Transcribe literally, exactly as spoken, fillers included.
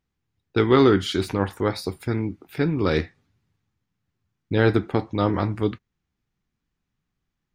The village is northwest of fin Findlay, near the Putnam and Wood.